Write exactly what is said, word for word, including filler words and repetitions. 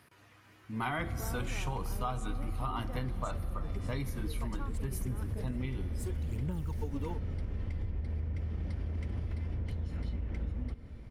Marek is so short-sighted he can't identify faces from a distance of ten meters. என்ன ஆக போகுதோ